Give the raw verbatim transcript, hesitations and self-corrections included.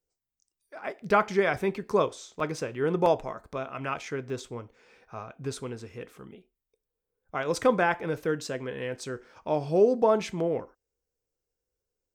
I, Doctor J, I think you're close. Like I said, you're in the ballpark, but I'm not sure this one, uh, this one is a hit for me. All right, let's come back in the third segment and answer a whole bunch more